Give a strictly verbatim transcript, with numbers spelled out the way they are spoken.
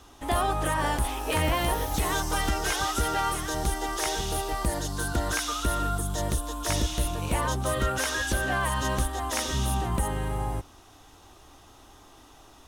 До утра, yeah. Я полюбила тебя. Я полюбила тебя.